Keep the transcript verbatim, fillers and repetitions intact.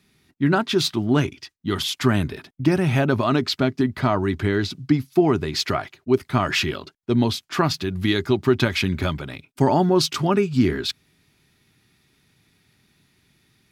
You're not just late, you're stranded. Get ahead of unexpected car repairs before they strike with CarShield, the most trusted vehicle protection company. For almost twenty years,